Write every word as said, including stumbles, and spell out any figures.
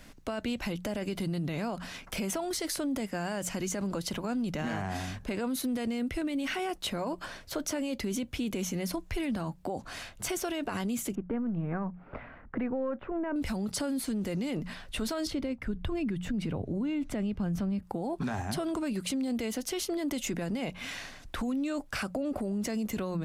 밥이 발달하게 됐는데요. 개성식 순대가 자리 잡은 것이라고 합니다. 네. 배감 순대는 표면이 하얗죠. 소창에 돼지피 대신에 소피를 넣었고 채소를 많이 쓰기 때문이에요. 그리고 충남 병천 순대는 조선시대 교통의 요충지로 오일장이 번성했고 네. 천구백육십 년대에서 칠십 년대 주변에 돈육 가공 공장이 들어오면서